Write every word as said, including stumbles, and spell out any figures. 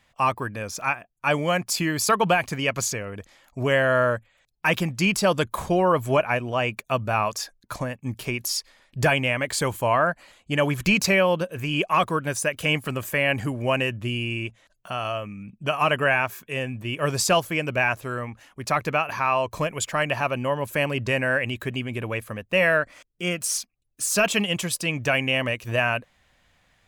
awkwardness, I, I want to circle back to the episode where I can detail the core of what I like about Clint and Kate's dynamic so far. You know, we've detailed the awkwardness that came from the fan who wanted the um, the autograph in the, or the selfie in the bathroom. We talked about how Clint was trying to have a normal family dinner and he couldn't even get away from it there. It's such an interesting dynamic that